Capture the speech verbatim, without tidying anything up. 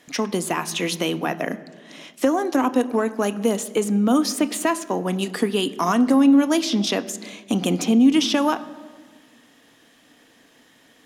natural disasters they weather. Philanthropic work like this is most successful when you create ongoing relationships and continue to show up